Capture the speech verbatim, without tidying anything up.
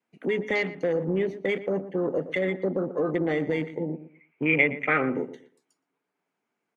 We sent the newspaper to a charitable organization he had founded.